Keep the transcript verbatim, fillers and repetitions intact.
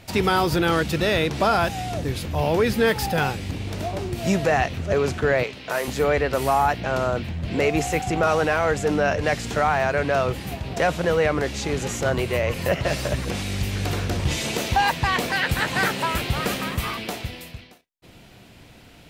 sixty miles an hour today, but there's always next time. You bet. It was great. I enjoyed it a lot. Um, maybe sixty mile an hour is in the next try. I don't know. Definitely, I'm going to choose a sunny day.